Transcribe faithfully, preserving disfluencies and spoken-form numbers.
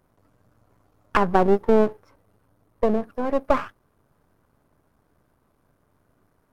اولی گفت به مقدار ده.